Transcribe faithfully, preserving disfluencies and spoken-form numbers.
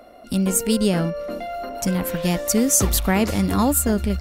in this video. Do not forget to subscribe and also click